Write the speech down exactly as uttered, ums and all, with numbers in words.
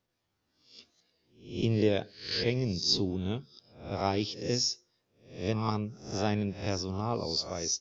In der Schengenzone reicht es, wenn man seinen Personalausweis